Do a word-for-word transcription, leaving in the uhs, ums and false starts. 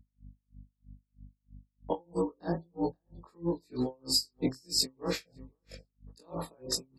Although animal cruelty laws exist in Russia, dogfighting